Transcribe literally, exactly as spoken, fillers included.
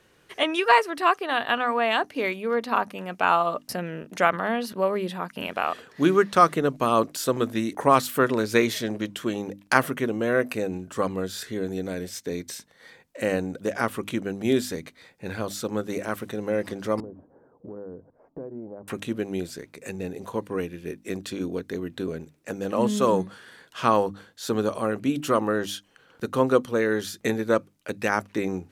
And you guys were talking on, on our way up here. You were talking about some drummers. What were you talking about? We were talking about some of the cross-fertilization between African-American drummers here in the United States and the Afro-Cuban music, and how some of the African-American drummers were studying Afro-Cuban music and then incorporated it into what they were doing. And then also mm. how some of the R and B drummers, the conga players, ended up adapting